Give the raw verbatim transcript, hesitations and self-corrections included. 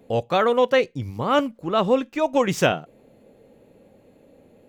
অকাৰণতে ইমান কোলাহল কিয় কৰিছা?